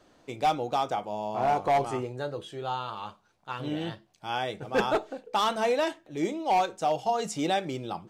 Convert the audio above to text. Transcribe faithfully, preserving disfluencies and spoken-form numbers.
年間冇交集喎。係啊，各自認真讀書啦嚇，啱嘅。係咁啊，但係咧戀愛就開始咧面臨